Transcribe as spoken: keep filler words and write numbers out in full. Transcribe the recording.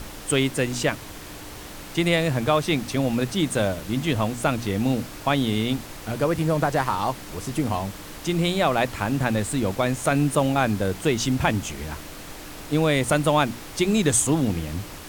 追真相。今天很高兴请我们的记者林俊宏上节目，欢迎。呃，各位听众大家好，我是俊宏。今天要来谈谈的是有关三中案的最新判决啊。因为三中案经历了十五年，